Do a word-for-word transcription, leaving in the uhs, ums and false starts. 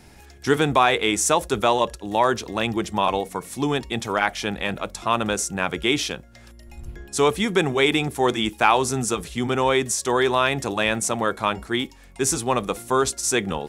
Driven by a self-developed large language model for fluent interaction and autonomous navigation. So if you've been waiting for the thousands of humanoids storyline to land somewhere concrete, this is one of the first signals.